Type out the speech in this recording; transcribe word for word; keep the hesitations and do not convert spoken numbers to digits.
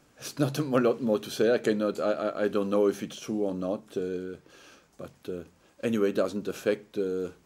It's not a lot more to say. I cannot. I, I don't know if it's true or not. Uh, but uh, anyway, it doesn't affect uh,